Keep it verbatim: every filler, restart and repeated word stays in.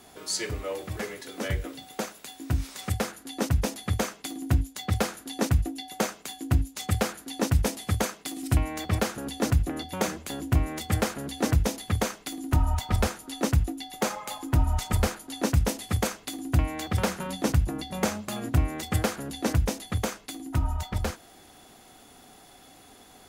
seven mil Remington Magnum.